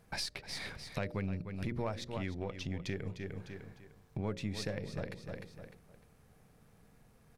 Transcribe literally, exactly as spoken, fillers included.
ask, like when, like when people ask you what do you do, what do you say? Like, like